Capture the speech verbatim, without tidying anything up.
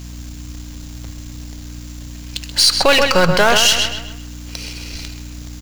Сколько дашь?